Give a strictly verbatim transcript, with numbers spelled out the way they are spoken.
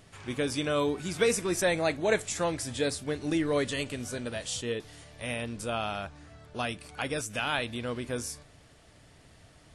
Because, you know, he's basically saying, like, what if Trunks just went Leroy Jenkins into that shit and, uh, like, I guess died, you know, because